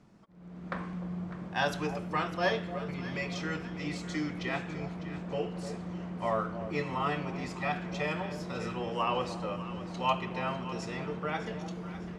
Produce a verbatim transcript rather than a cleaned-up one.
As with the front leg, we need to make sure that these two jacking bolts are in line with these capture channels, as it will allow us to lock it down with this angle bracket.